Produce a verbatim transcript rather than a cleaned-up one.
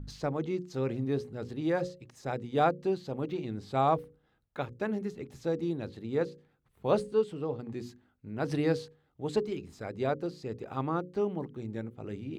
سمٲجی ژٲر ہٕنٛدِس نظریس، اقتصادِیات تہٕ سمٲجی اِنصاف، قحطن ہٕنٛدِس اقتصٲدی نظریس، فٲصلہٕ سوزو ہٕنٛدِس نظریس، وسعتی اقتصادِیات، صحتِ عامہ تہٕ مُلکہٕ ہٕنٛدٮ۪ن فلٲحی